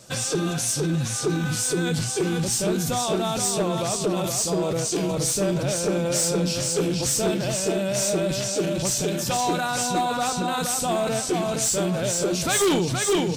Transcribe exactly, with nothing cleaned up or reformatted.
حسین زارن را قبل از سار حسین حسین حسین زارن را قبل از سار حسین بگو بگو